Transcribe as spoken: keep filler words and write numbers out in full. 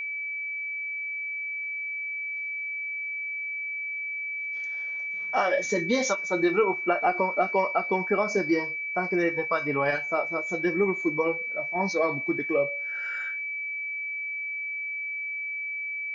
Ah, c'est bien, ça, ça développe la, la con- la con- la concurrence est bien, tant qu'elle n'est pas déloyale, ça, ça, ça développe le football. La France aura beaucoup de clubs.